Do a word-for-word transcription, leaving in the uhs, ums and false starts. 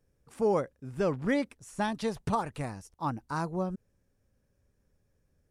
for the Rick Sanchez Podcast on Agua